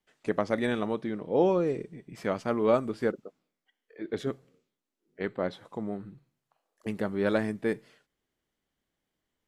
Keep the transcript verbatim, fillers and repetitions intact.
Que pasa alguien en la moto y uno, ¡oye! Y se va saludando, ¿cierto? E- Eso, epa, eso es común. En cambio ya la gente,